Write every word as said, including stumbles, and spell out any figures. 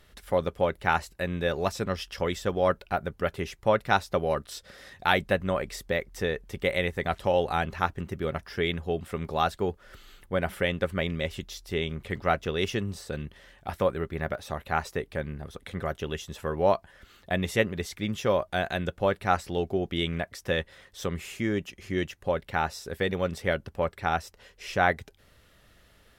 for the podcast in the Listener's Choice Award at the British Podcast Awards. I did not expect to, to get anything at all, and happened to be on a train home from Glasgow when a friend of mine messaged saying congratulations, and I thought they were being a bit sarcastic, and I was like, congratulations for what? And they sent me the screenshot uh, and the podcast logo being next to some huge, huge podcasts. If anyone's heard the podcast Shagged